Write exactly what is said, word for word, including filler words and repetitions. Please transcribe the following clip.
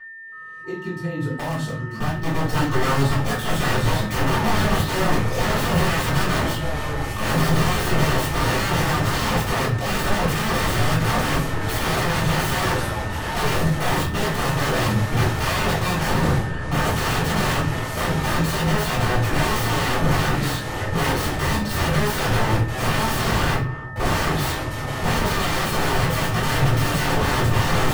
It contains awesome practical psychology exercises and